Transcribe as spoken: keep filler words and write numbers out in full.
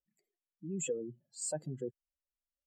Usually, secondary